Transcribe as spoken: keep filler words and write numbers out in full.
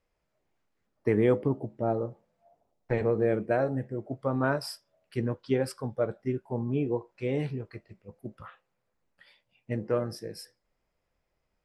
Te veo preocupado, pero de verdad me preocupa más que no quieras compartir conmigo qué es lo que te preocupa. Entonces,